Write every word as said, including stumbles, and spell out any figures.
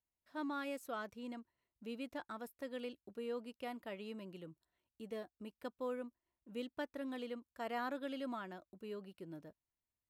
ഖമായ സ്വാധീനം വിവിധ അവസ്ഥകളിൽ ഉപയോഗിക്കാൻ കഴിയുമെങ്കിലും ഇത് മിക്കപ്പോഴും വിൽപത്രങ്ങളിലും കരാറുകളിലുമാണ് ഉപയോഗിക്കുന്നത്.